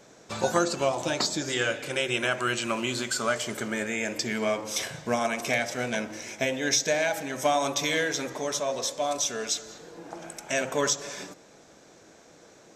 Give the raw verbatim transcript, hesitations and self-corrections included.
Well, first of all, thanks to the uh, Canadian Aboriginal Music Selection Committee and to uh, Ron and Catherine and, and your staff and your volunteers and, of course, all the sponsors. And, of course,